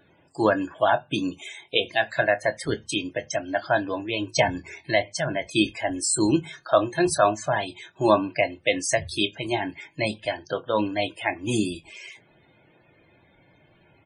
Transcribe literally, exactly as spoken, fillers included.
กวนขวาปิงเอกอัครราชทูตจีนประจำนครหลวงเวียงจันทน์และเจ้าหน้าที่ขั้นสูงของทั้งสองฝ่ายร่วมกันเป็นสักขีพยานในการตกลงในครั้งนี้